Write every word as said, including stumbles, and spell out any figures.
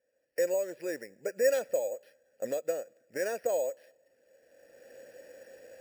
in longest living. But then I thought, I'm not done. Then I thought,